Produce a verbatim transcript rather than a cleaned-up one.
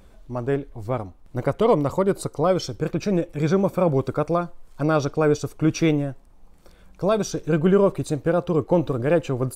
модель варм, на котором находится клавиша переключения режимов работы котла, она же клавиша включения, клавиши регулировки температуры контура горячего